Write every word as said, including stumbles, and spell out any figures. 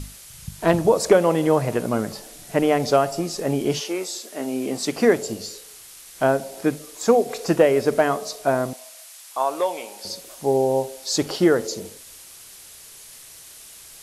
And what's going on in your head at the moment? Any anxieties, any issues, any insecurities? Uh, the talk today is about um, our longings for security.